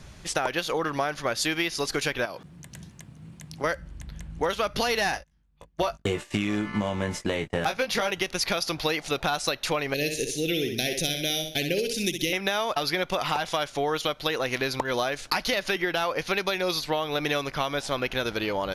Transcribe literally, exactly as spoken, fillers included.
Now, I just ordered mine for my sous vide, so let's go check it out. Where, where's my plate at? What? A few moments later. I've been trying to get this custom plate for the past like twenty minutes. It's literally nighttime now. I know it's in the game now. I was gonna put High Five four as my plate like it is in real life. I can't figure it out. If anybody knows what's wrong, let me know in the comments and I'll make another video on it.